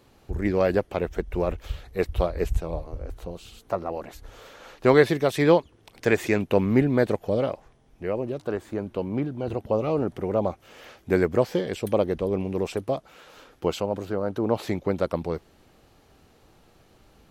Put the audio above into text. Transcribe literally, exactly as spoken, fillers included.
recurrido a ellas para efectuar estos, estos, estos, estas labores. Tengo que decir que ha sido trescientos mil metros cuadrados. Llevamos ya trescientos mil metros cuadrados en el programa de desbroce. Eso, para que todo el mundo lo sepa, pues son aproximadamente unos cincuenta campos de